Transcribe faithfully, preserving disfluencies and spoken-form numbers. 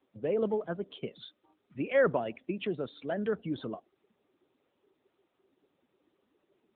Available as a kit, the Airbike features a slender fuselage